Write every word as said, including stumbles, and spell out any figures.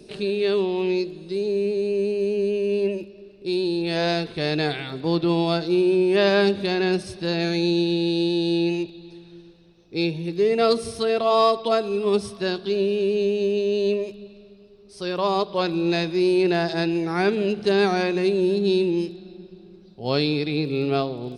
يوم الدين إياك نعبد وإياك نستعين اهدنا الصراط المستقيم صراط الذين أنعمت عليهم غير المغضوب